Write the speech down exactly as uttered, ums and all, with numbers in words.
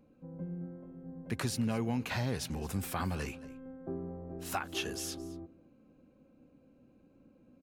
Because no one cares more than family. Thatcher's.